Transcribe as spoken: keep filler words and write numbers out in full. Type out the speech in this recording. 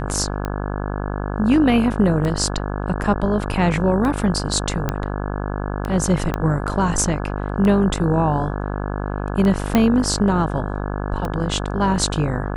Facts. You may have noticed a couple of casual references to it, as if it were a classic known to all, in a famous novel published last year.